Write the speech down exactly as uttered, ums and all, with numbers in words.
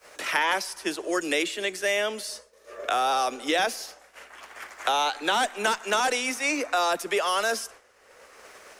passed his ordination exams. Um, yes, uh, not, not, not easy, uh, to be honest.